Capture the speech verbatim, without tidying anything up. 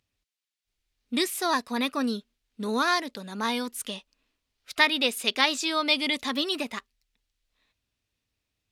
ルッソは子猫にノワールと名前をつけ、二人で世界中を巡る旅に出た。